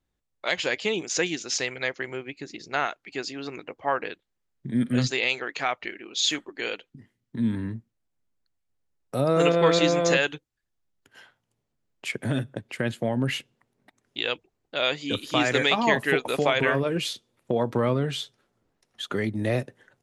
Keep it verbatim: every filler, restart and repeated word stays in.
Actually, I can't even say he's the same in every movie because he's not, because he was in The Departed as Mm-mm. the angry cop dude who was super good. Mm. And of course, he's in Uh, Ted. Tra Transformers. Yep. Uh, The he he's the Fighter. main Oh, character four, of The four Fighter. brothers. Four brothers. It's great in that.